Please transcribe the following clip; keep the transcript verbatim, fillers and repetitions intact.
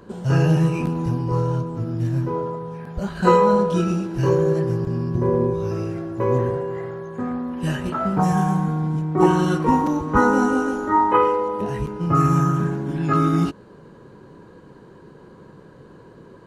ay tamako na. Bahagi ka ng buhay ko. Kahit na itago pa, kahit na